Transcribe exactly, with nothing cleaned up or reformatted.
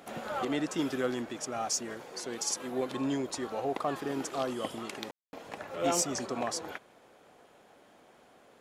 You made the team to the Olympics last year, so it's it won't be new to you, but how confident are you of making it this season to Moscow?